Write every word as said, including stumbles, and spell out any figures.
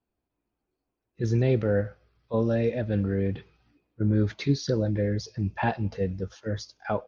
His neighbor, Ole Evinrude, removed two cylinders and patented the first outboard.